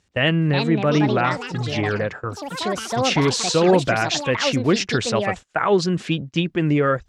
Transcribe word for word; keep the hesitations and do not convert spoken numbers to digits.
Then everybody, everybody laughed and jeered at her. She was so, and she was so abashed that she wished herself a thousand feet deep in the earth.